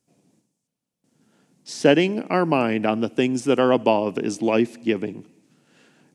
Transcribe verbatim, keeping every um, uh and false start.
Setting our mind on the things that are above is life-giving.